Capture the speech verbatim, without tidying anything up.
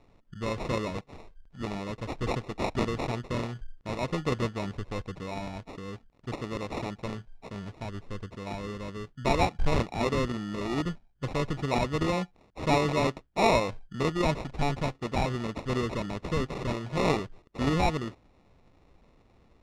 that's a lot, you know, like a specific skill or something. Like, I think they did go into Circuit Draw after, just a little something, from how to Circuit Draw or whatever. By that point, I already made the Circuit Draw video, so I was like, oh, maybe I should contact the guys who make videos at my church saying, hey, do you have any